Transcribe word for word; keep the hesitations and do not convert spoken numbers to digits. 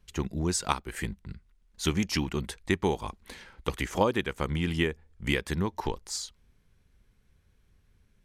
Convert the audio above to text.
Richtung U S A befinden. So wie Jude und Deborah. Doch die Freude der Familie währte nur kurz.